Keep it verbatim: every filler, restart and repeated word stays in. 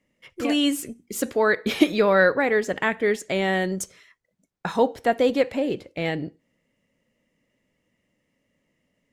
Please yeah. support your writers and actors and hope that they get paid. And